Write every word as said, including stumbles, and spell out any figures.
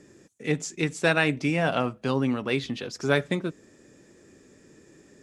It's it's that idea of building relationships because I think that